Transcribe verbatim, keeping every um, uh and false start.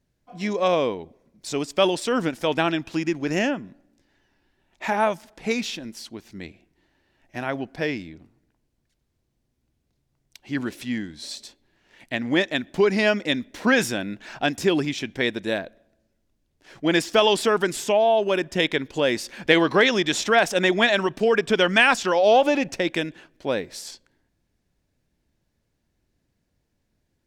you owe. So his fellow servant fell down and pleaded with him. Have patience with me, and I will pay you. He refused and went and put him in prison until he should pay the debt. When his fellow servants saw what had taken place, they were greatly distressed, and they went and reported to their master all that had taken place.